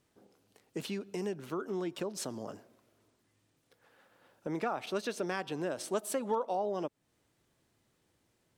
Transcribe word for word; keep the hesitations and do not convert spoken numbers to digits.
If you inadvertently killed someone. I mean, gosh, let's just imagine this. Let's say we're all on a